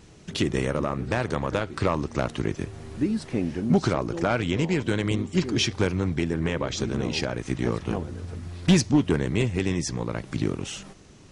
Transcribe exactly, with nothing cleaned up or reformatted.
Türkiye'de yer alan Bergama'da krallıklar türedi. Bu krallıklar yeni bir dönemin ilk ışıklarının belirmeye başladığını işaret ediyordu. Biz bu dönemi Helenizm olarak biliyoruz.